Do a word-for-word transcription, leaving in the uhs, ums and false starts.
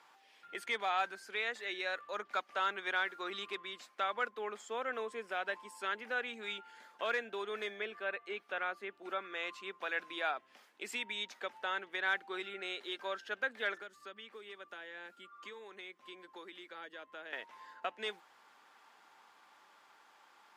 इसके बाद श्रेयस अय्यर और कप्तान विराट कोहली के बीच ताबड़तोड़ सौ रनों से ज्यादा की साझेदारी हुई और इन दोनों ने मिलकर एक तरह से पूरा मैच ही पलट दिया। इसी बीच कप्तान विराट कोहली ने एक और शतक जड़कर सभी को ये बताया कि क्यों उन्हें किंग कोहली कहा जाता है। अपने